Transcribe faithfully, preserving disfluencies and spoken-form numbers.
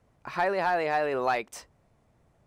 highly, highly, highly liked